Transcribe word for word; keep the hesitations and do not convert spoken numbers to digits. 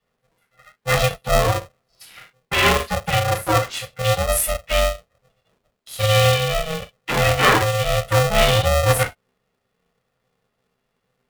monitor, preto, preto fonte príncipe, que eu reagi também.